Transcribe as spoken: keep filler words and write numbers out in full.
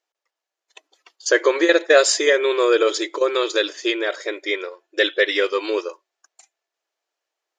Se convierte así en uno de los iconos del cine argentino del periodo mudo.